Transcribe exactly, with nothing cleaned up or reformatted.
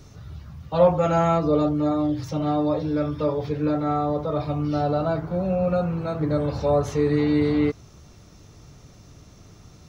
ربنا ظلمنا أنفسنا وإن لم تغفر لنا وترحمنا لنكونن من الخاسرين